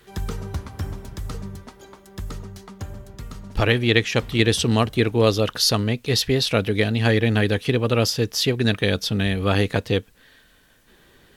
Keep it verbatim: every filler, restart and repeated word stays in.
Բարև երեքշաբթի երեսուն մարտ երկու հազար քսանմեկ S B S ռադիոգյանի հայերեն հայրաքիրը պատրաստեց եւ կներկայացնե Վահե Կաթեփ